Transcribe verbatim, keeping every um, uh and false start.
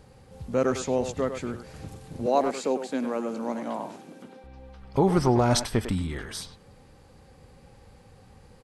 Better soil structure, water soaks in rather than running off. Over the last fifty years,